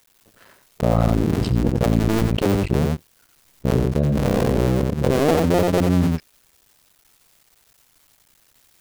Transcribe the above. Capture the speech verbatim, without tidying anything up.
Şimdi tanımlamak gerekiyor. O yüzden